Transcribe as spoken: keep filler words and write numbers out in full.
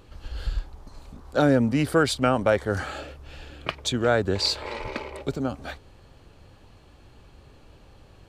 I am the first mountain biker to ride this with a mountain bike.